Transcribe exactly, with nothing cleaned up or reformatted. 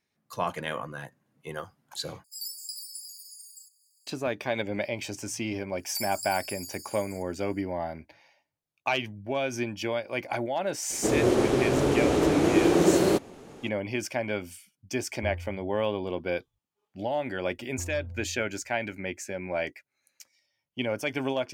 clocking out on that, you know, so. Just like kind of am anxious to see him like snap back into Clone Wars Obi-Wan. I was enjoying, like, I want to sit with his guilt and his, you know, and his kind of disconnect from the world a little bit longer. Like, instead, the show just kind of makes him like, you know, it's like the reluctant